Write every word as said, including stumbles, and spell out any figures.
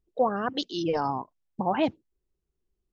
quá bị ờ, bó hẹp.